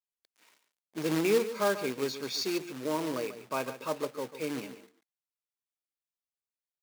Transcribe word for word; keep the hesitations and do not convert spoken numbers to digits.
The new party was received warmly by the public opinion.